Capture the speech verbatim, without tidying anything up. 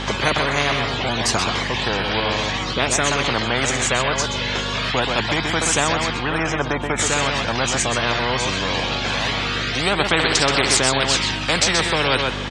the pepper ham on top. Okay, well, that sounds like an amazing sandwich, but a Bigfoot sandwich really isn't a Bigfoot sandwich unless it's on an Amoroso's roll. Do you have a favorite tailgate sandwich? Enter your photo at